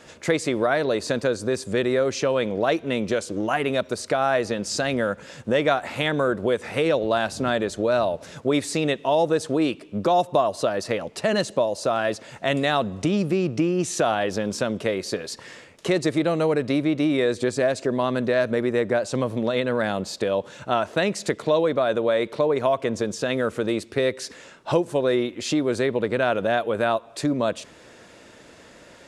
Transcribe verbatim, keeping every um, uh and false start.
Tracy Riley sent us this video showing lightning just lighting up the skies in Sanger. They got hammered with hail last night as well. We've seen it all this week. Golf ball size hail, tennis ball size, and now D V D size in some cases. Kids, if you don't know what a D V D is, just ask your mom and dad. Maybe they've got some of them laying around still. Uh, thanks to Chloe, by the way, Chloe Hawkins in Sanger for these pics. Hopefully she was able to get out of that without too much